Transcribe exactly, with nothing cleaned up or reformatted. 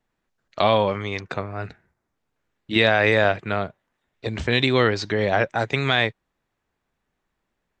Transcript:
Oh, I mean, come on. Yeah, yeah, no. Infinity War is great. I, I think my